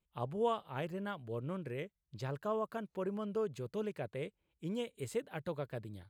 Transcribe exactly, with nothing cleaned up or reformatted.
ᱟᱵᱚᱣᱟᱜ ᱟᱭ ᱨᱮᱱᱟᱜ ᱵᱚᱨᱱᱚᱱ ᱨᱮ ᱡᱷᱟᱞᱠᱟᱣ ᱟᱠᱟᱱ ᱯᱚᱨᱤᱢᱟᱱ ᱫᱚ ᱡᱚᱛᱚ ᱞᱮᱠᱟᱛᱮ ᱤᱧᱮ ᱮᱥᱮᱫ ᱟᱴᱚᱠ ᱟᱠᱟᱫᱤᱧᱟᱹ ᱾